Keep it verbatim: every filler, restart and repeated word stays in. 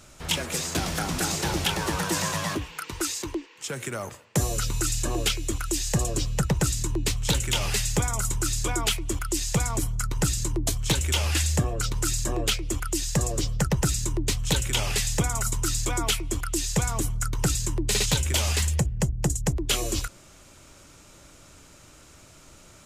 Check this out. Check it out. Check it out. Bounce, bounce, bounce. Check it out. Check it out. Bounce, bounce, bounce. Check it out.